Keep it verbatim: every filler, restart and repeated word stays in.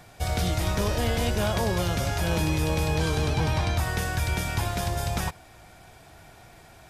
笑顔はわかるよ